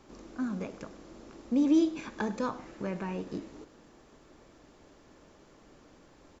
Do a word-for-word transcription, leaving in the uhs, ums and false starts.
ah black dog maybe a dog whereby it